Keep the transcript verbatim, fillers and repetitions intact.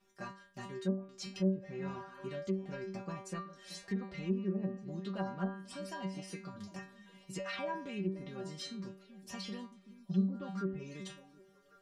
나를 좀 지켜주세요 이런 뜻 들어있다고 하죠. 그리고 베일은 모두가 아마 상상할 수 있을 겁니다. 이제 하얀 베일이 드리워진 신부, 사실은 누구도 그 베일을